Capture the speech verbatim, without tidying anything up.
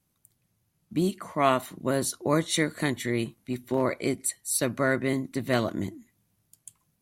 Beecroft was orchard country before its suburban development.